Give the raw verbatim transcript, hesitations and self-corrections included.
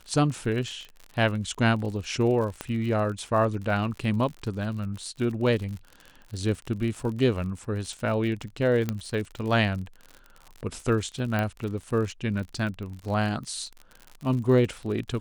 Some fish, having scrambled ashore a few yards farther down, came up to them and stood waiting, as if to be forgiven for his failure to carry them safe to land. But Thurston, after the first inattentive glance, ungratefully took